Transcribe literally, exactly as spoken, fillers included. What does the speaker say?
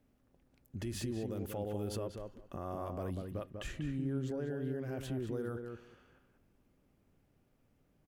D C will then follow this up uh, about, a, about two years later, a year and a half, two years later.